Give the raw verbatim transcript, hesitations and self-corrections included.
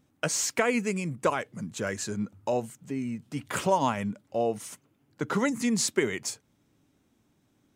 a scathing indictment, Jason, of the decline of the Corinthian spirit.